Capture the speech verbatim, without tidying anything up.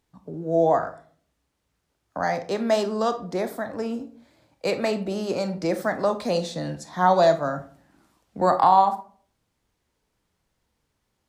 war, right? It may look differently. It may be in different locations. However, we're all